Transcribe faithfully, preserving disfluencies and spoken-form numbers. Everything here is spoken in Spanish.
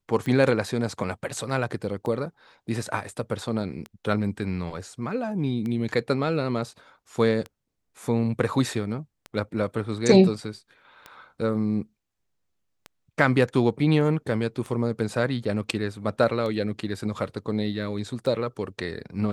por fin la relacionas con la persona a la que te recuerda, dices: "Ah, esta persona n realmente no es mala, ni ni me cae tan mal, nada más fue fue un prejuicio", ¿no? La la prejuzgué, Sí. entonces, em cambia tu opinión, cambia tu forma de pensar y ya no quieres matarla, o ya no quieres enojarte con ella o insultarla porque no